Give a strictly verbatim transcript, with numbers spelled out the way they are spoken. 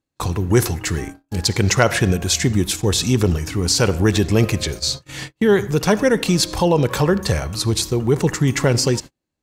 called a whiffletree. It's a contraption that distributes force evenly through a set of rigid linkages. Here, the typewriter keys pull on the colored tabs, which the whiffletree translates